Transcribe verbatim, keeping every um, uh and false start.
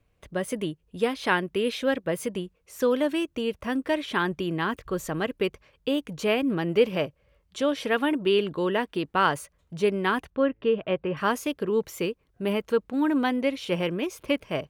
बसदी या शांतेश्वर बसदी सोलहवें तीर्थंकर शांतिनाथ को समर्पित एक जैन मंदिर है जो श्रवणबेलगोला के पास, जिन्नाथपुर के ऐतिहासिक रूप से महत्वपूर्ण मंदिर शहर में स्थित है।